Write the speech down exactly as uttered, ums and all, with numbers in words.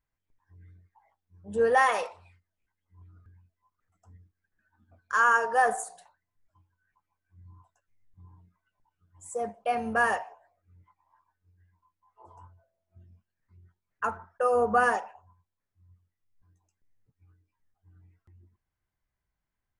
जुलाई, अगस्त, सितंबर, अक्टूबर,